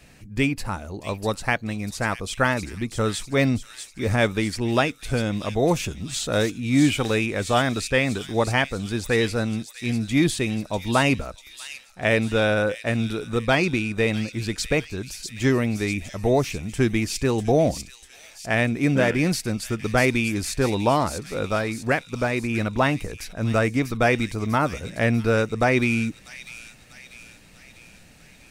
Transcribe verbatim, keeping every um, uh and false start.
detail of what's happening in South Australia, because when you have these late-term abortions, uh, usually, as I understand it, what happens is there's an inducing of labour, and uh, and the baby then is expected during the abortion to be stillborn. And in that instance that the baby is still alive, uh, they wrap the baby in a blanket and they give the baby to the mother, and uh, the baby